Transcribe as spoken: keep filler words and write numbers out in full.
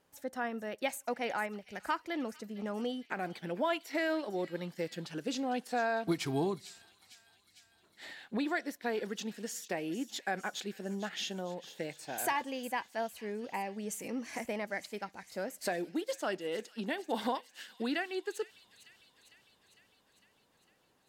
for time, but yes, okay, I'm Nicola Coughlan, most of you know me. And I'm Camilla Whitehill, award-winning theatre and television writer. Which awards? We wrote this play originally for the stage, um, actually for the National Theatre. Sadly, that fell through, uh, we assume. They never actually got back to us. So we decided, you know what? We don't need the support.